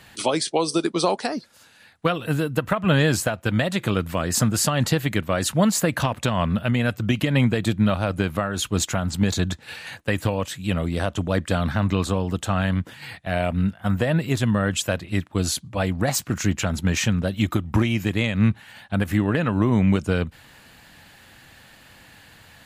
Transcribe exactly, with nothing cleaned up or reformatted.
advice was that it was okay. Well, the, the problem is that the medical advice and the scientific advice, once they copped on, I mean, at the beginning, they didn't know how the virus was transmitted. They thought, you know, you had to wipe down handles all the time. Um, and then it emerged that it was by respiratory transmission, that you could breathe it in. And if you were in a room with a